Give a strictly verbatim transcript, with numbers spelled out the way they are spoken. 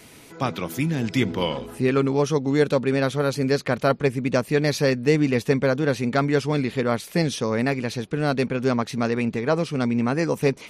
Patrocina el tiempo. Cielo nuboso cubierto a primeras horas sin descartar precipitaciones eh, débiles, temperaturas sin cambios o en ligero ascenso. En Águila se espera una temperatura máxima de veinte grados, una mínima de doce